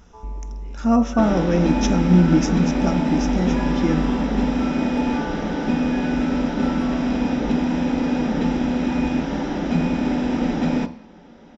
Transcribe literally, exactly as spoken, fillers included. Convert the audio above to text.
How far away Changi Business Park Vista from here?